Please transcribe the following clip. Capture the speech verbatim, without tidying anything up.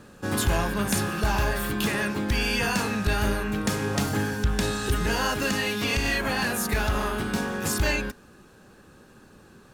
Twelve months of life can't be undone. Another year has gone.